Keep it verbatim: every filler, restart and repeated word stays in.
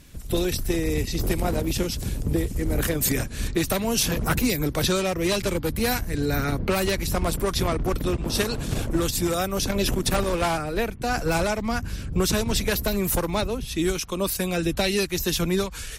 todo este sistema de avisos de emergencia. Estamos aquí en el Paseo de la Arbellal, te repetía, en la playa que está más próxima al puerto del Musel. Los ciudadanos han escuchado la alerta, la alarma. No sabemos si ya están informados, si ellos conocen al detalle de que este sonido